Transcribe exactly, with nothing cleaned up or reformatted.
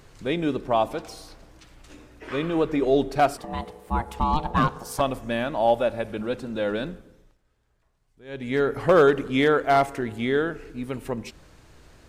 They knew the prophets. They knew what the Old Testament foretold about the Son of Man, all that had been written therein. They had year, heard year after year, even from